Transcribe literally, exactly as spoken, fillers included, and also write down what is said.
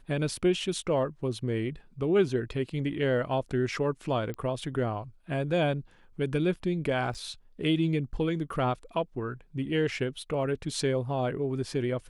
An auspicious start was made, the Wizard taking the air after a short flight across the ground, and then, with the lifting gas aiding in pulling the craft upward, the airship started to sail high over the city of